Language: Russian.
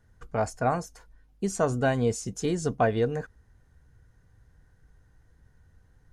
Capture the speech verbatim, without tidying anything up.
пространств и создание сетей заповедных